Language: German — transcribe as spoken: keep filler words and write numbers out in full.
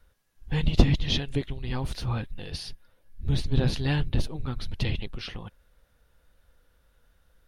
Wenn die technische Entwicklung nicht aufzuhalten ist, müssen wir das Lernen des Umgangs mit Technik beschleunigen.